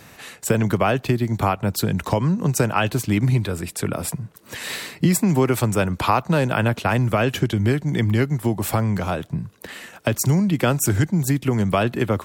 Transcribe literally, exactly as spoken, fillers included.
seinem gewalttätigen Partner zu entkommen und sein altes Leben hinter sich zu lassen. Ethan wurde von seinem Partner in einer kleinen Waldhütte mitten im Nirgendwo gefangen gehalten. Als nun die ganze Hüttensiedlung im Wald evakuiert